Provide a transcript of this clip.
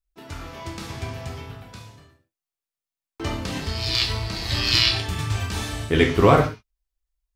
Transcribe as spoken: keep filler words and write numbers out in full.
Electroar.